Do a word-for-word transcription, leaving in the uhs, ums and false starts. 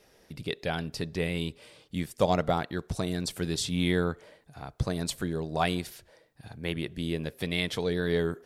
to get done today. You've thought about your plans for this year, uh, plans for your life. Uh, maybe it be in the financial area